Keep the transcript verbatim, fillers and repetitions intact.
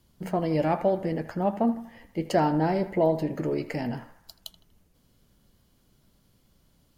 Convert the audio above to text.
Fan in ierappel binne knoppen dy't ta in nije plant útgroeie kinne.